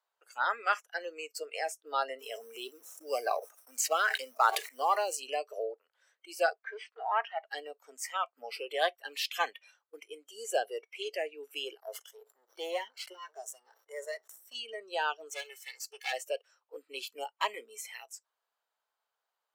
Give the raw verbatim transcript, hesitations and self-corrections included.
Ram macht Annemie zum ersten Mal in ihrem Leben Urlaub, und zwar in Bad Nordersiler-Groden. Dieser Küstenort hat eine Konzertmuschel direkt am Strand, und in dieser wird Peter Juwel auftreten, der Schlagersänger, der seit vielen Jahren seine Fans begeistert und nicht nur Annemies Herz.